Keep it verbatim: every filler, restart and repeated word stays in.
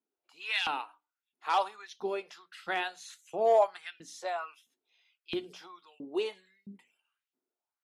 idea how he was going to transform himself into the wind